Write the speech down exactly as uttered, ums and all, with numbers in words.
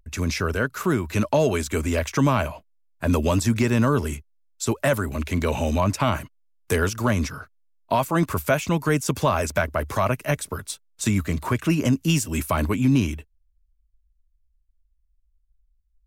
to ensure their crew can always go the extra mile, and the ones who get in early so everyone can go home on time. There's Grainger, offering professional-grade supplies backed by product experts so you can quickly and easily find what you need.